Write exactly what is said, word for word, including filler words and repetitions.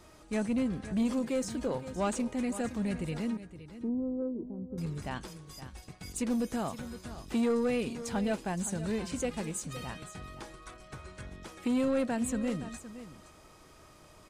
여기는 미국의 수도 워싱턴에서 보내드리는 비오에이 방송입니다. 지금부터 비오에이 저녁 방송을 시작하겠습니다. 비오에이 방송은